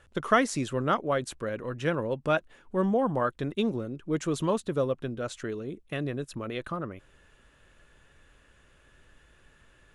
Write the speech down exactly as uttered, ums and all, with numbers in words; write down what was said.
The crises were not widespread or general, but were more marked in England, which was most developed industrially and in its money economy.